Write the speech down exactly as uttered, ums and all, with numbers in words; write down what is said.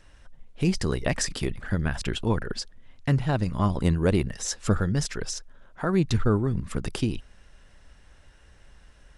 Hastily executing her master's orders, and having all in readiness for her mistress, hurried to her room for the key.